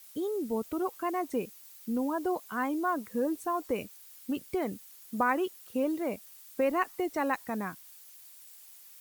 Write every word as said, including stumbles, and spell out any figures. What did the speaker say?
ᱤᱧ ᱵᱚᱛᱚᱨᱚᱜ ᱠᱟᱱᱟ ᱡᱮ ᱱᱚᱶᱟ ᱫᱚ ᱟᱭᱢᱟ ᱜᱷᱟᱹᱞ ᱥᱟᱶᱛᱮ ᱢᱤᱫᱴᱟᱝ ᱵᱟᱹᱲᱤᱡ ᱠᱷᱮᱞ ᱨᱮ ᱯᱮᱨᱟᱜ ᱛᱮ ᱪᱟᱞᱟᱜ ᱠᱟᱱᱟ ᱾